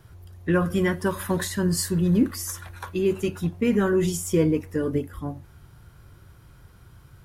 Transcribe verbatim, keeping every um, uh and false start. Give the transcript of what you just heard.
L'ordinateur fonctionne sous Linux et est équipé d'un logiciel lecteur d'écran.